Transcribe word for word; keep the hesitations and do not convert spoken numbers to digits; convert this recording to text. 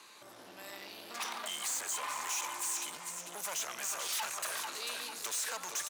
I sezon myśliwski uważamy za otwarte. Do schabu czy